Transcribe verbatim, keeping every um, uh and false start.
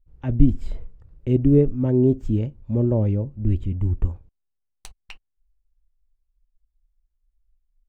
abich e dwe mang'ichie moloyo dweche duto.